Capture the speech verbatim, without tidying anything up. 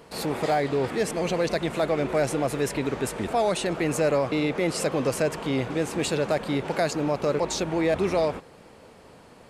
S U V rajdów. Jest, można powiedzieć, takim flagowym pojazdem mazowieckiej grupy Speed. V osiem, pięć zero i pięć sekund do setki, więc myślę, że taki pokaźny motor potrzebuje dużo